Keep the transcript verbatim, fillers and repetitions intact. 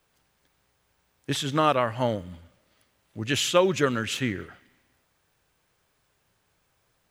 This is not our home. We're just sojourners here.